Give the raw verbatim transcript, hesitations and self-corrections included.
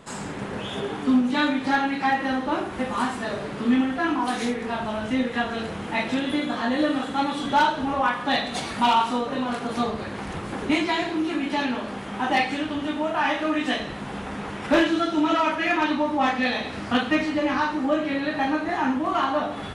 तुमच्या विचाराने काय तयार होतं, ते भास तयार होतं. तुम्ही म्हणता मला हे विकार झालं ते विकार झालं, ऍक्च्युअली ते झालेलं नसताना सुद्धा तुम्हाला वाटतंय मला असं होतंय मला तसं होतंय. हे जे आहे तुमचे विचार नव्हते. आता ऍक्च्युअली तुमचे बोट आहे तेवढीच आहे, तरी सुद्धा तुम्हाला वाटतंय की माझे बोट वाढलेलं आहे. प्रत्यक्ष ज्याने हात वर केलेले त्यांना ते अनुभव आलं.